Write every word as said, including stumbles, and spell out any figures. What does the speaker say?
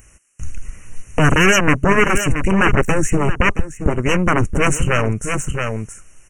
Herrera no pudo resistir la potencia de Pop, perdiendo los tres rounds.